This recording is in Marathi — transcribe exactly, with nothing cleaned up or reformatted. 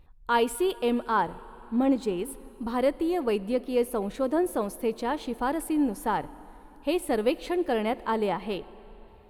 आयसीएमआर म्हणजेच भारतीय वैद्यकीय संशोधन संस्थेच्या शिफारसींनुसार हे सर्वेक्षण करण्यात आले आहे.